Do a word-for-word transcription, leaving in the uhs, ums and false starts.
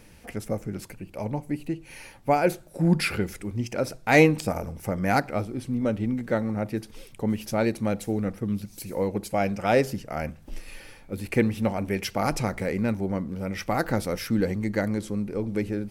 das war für das Gericht auch noch wichtig, war als Gutschrift und nicht als Einzahlung vermerkt. Also ist niemand hingegangen und hat jetzt, komm, ich zahle jetzt mal zweihundertfünfundsiebzig Euro zweiunddreißig ein. Also ich kann mich noch an Weltspartag erinnern, wo man mit seiner Sparkasse als Schüler hingegangen ist und irgendwelche